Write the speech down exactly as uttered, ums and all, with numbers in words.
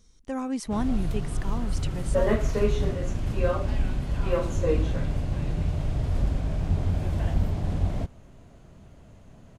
They're always wanting your big scholars to recite. The next station is Kiel, Kiel Station.